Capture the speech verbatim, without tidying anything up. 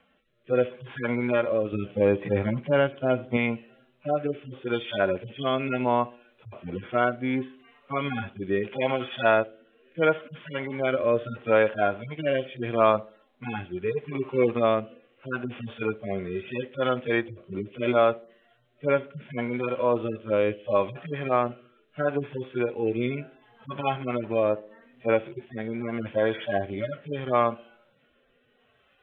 فرستادن در آزادگاه تهران کرستازین تدریس اصول شرایط جانما تحصیل فردی است و محدوده کمال شرط فرستادن در آزادگاه قزوین گرج‌تهران محدوده گلوکوزان تدریس اصول پایینه شک کلانتری تحصیل فلات فرستادن در آزادگاه ساوی تهران تدریس اصول اورین و بهمن آباد فرستادن در محور شهریار تهران